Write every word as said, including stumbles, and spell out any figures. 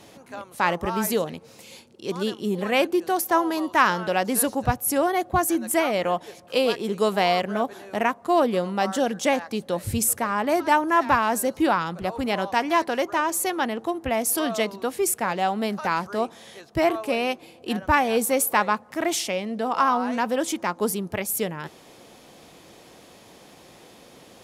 fare previsioni. Il reddito sta aumentando, la disoccupazione è quasi zero e il governo raccoglie un maggior gettito fiscale da una base più amplia. Quindi hanno tagliato le tasse, ma nel complesso il gettito fiscale è aumentato perché il paese stava crescendo a una velocità così impressionante.